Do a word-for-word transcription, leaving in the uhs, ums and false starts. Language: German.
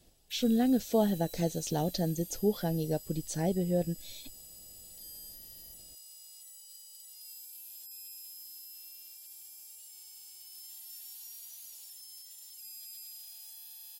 Schon lange vorher war Kaiserslautern Sitz hochrangiger Polizeibehörden.